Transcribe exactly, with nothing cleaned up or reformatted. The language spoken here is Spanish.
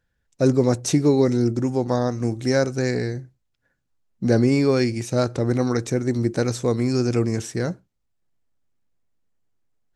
algo más chico con el grupo más nuclear de, de amigos y quizás también aprovechar de invitar a sus amigos de la universidad.